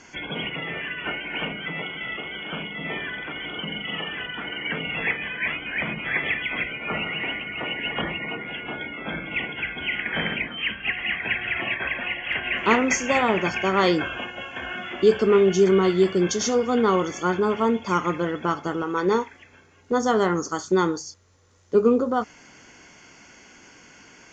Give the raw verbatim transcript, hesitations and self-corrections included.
Армысыздар ардақты ағайын. екі мың жиырма екінші жылғы наурызға арналған тағы бір бағдарламаны назарларыңызға ұсынамыз. Бүгінгі